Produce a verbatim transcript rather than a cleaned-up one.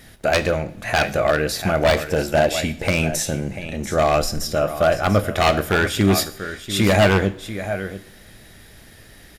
I don't have the artist. My wife does that. She paints and, and draws and stuff. I, I'm a photographer. She was she had her she had her